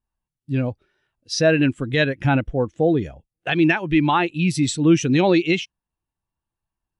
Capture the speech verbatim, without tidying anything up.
you know, set it and forget it kind of portfolio. I mean, that would be my easy solution. The only issue